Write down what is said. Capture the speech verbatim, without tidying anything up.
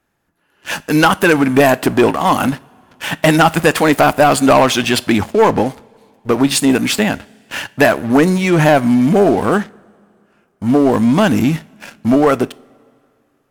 Not that it would be bad to build on, and not that that twenty-five thousand dollars would just be horrible, but we just need to understand that when you have more, more money, more of the